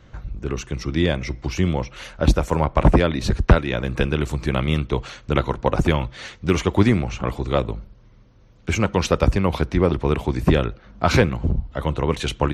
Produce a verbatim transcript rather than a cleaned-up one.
de los que en su día nos opusimos a esta forma parcial y sectaria de entender el funcionamiento de la corporación, de los que acudimos al juzgado. Es una constatación objetiva del Poder Judicial, ajeno a controversias políticas.